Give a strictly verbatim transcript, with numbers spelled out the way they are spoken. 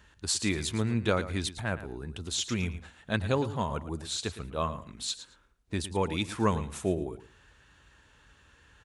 The steersman dug his paddle into the stream and held hard with stiffened arms, his body thrown forward.